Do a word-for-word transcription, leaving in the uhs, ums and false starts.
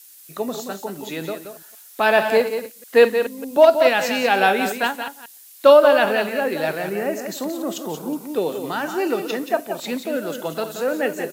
y cómo se están conduciendo para que te bote así a la vista toda la realidad. Y la realidad es que son unos corruptos. Más del ochenta por ciento de los contratos, eran el